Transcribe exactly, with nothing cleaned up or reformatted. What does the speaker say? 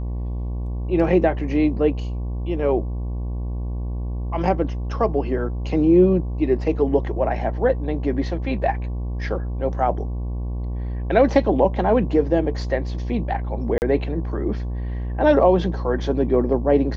you know, hey, Doctor G, like, you know, I'm having trouble here. Can you, you know, take a look at what I have written and give me some feedback? Sure, no problem. And I would take a look and I would give them extensive feedback on where they can improve. And I'd always encourage them to go to the writing